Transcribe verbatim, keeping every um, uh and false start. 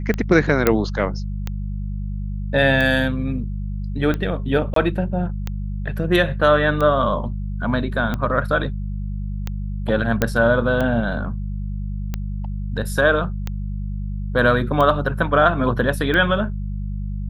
¿Qué tipo de género buscabas? Em, yo último, yo ahorita esta- estos días he estado viendo American Horror Story, que las empecé a ver de, de cero, pero vi como dos o tres temporadas, me gustaría seguir viéndolas,